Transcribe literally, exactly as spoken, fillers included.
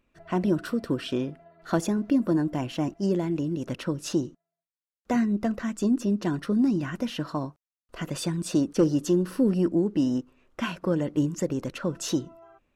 还没有出土时，好像并不能改善依兰林里的臭气，但当它仅仅长出嫩芽的时候，它的香气就已经馥郁无比，盖过了林子里的臭气，